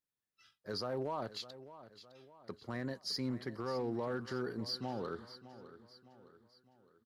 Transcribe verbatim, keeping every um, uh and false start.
As I watched, the planet seemed to grow larger and smaller.